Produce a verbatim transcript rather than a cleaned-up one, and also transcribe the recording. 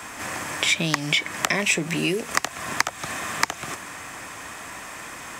change attribute.